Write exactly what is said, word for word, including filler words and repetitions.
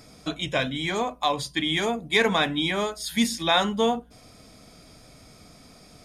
Italio, Aŭstrio, Germanio, Svislando